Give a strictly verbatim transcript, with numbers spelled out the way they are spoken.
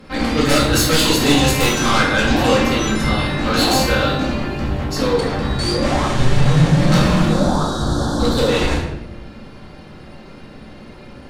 But the, the special stages take time. I didn't feel like taking time. I was just, uh, so... Okay.